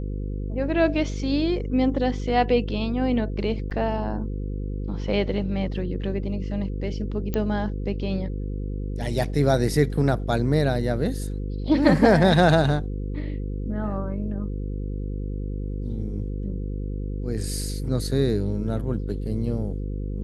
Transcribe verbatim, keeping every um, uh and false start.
Yo creo que sí, mientras sea pequeño y no crezca, no sé, tres metros. Yo creo que tiene que ser una especie un poquito más pequeña. Ah, ya te iba a decir que una palmera, ¿ya ves? No, ay, no. Mm, Pues no sé, un árbol pequeño